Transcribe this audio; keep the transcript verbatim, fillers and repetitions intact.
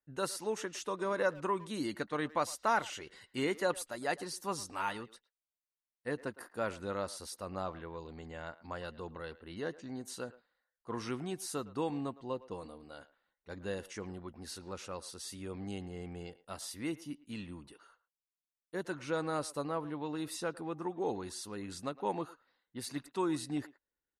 Да слушать, что говорят другие, которые постарше, и эти обстоятельства знают. Этак каждый раз останавливала меня моя добрая приятельница, кружевница Домна Платоновна, когда я в чем-нибудь не соглашался с ее мнениями о свете и людях. Этак же она останавливала и всякого другого из своих знакомых, если кто из них